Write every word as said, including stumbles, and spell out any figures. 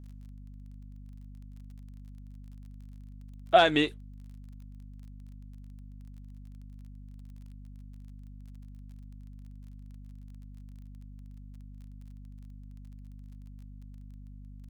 Ah mais...